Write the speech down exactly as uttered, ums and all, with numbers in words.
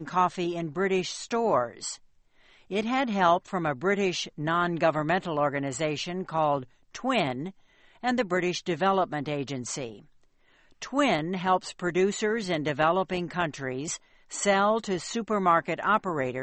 coffee in British stores. It had help from a British non-governmental organization called Twin and the British Development Agency. Twin helps producers in developing countries sell to supermarket operators